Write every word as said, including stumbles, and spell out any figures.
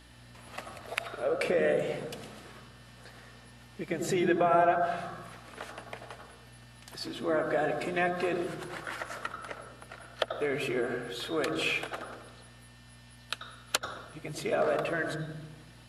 Okay, you can see the bottom. This is where I've got it connected. There's your switch. You can see how that turns